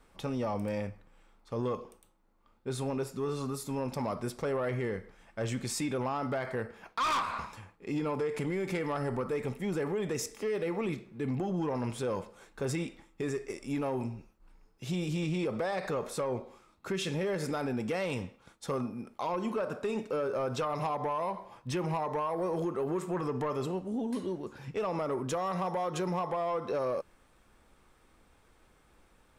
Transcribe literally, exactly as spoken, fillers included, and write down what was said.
I'm telling y'all, man. So look, this is one. This, this is this is what I'm talking about. This play right here. As you can see, the linebacker, ah, you know, they communicate right here, but they confused. They really, they scared. They really, they boo-booed on themselves because he, his, you know, he he he a backup. So Christian Harris is not in the game. So all you got to think, uh, uh, John Harbaugh, Jim Harbaugh, wh wh which one of the brothers? Who, who, who, who, it don't matter. John Harbaugh, Jim Harbaugh. Uh,